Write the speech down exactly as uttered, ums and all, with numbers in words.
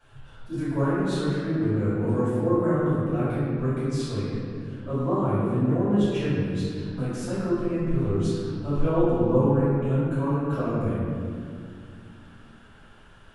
Through the grinding surgery window over a foreground of blackened brick and slate, a line of enormous chimneys, like cyclopean pillars, upheld the lowering, uncoughing cloud bank.